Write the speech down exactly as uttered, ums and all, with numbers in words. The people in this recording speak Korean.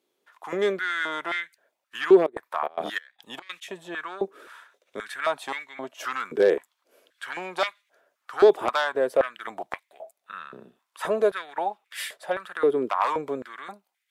국민들을 위로하겠다. 예. 이런 취지로 재난지원금을 주는데 정작 더 받아야 될 사람들은 못 받고 음. 상대적으로 살림살이가 좀 나은 분들은